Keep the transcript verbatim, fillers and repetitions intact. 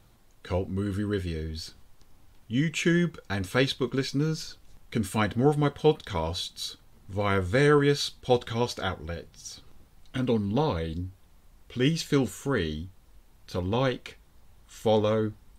Cult Movie Reviews. YouTube and Facebook listeners can find more of my podcasts via various podcast outlets. And online, please feel free to like, follow